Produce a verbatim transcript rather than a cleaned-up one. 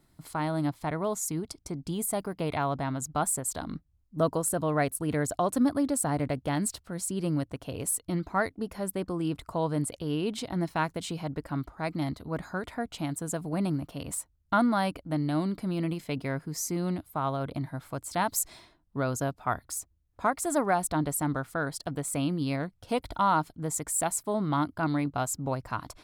filing a federal suit to desegregate Alabama's bus system. Local civil rights leaders ultimately decided against proceeding with the case, in part because they believed Colvin's age and the fact that she had become pregnant would hurt her chances of winning the case, unlike the known community figure who soon followed in her footsteps, Rosa Parks. Parks' arrest on December first of the same year kicked off the successful Montgomery bus boycott,